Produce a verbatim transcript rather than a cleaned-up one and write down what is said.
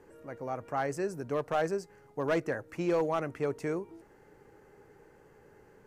like a lot of prizes, the door prizes, were right there, P O one and P O two.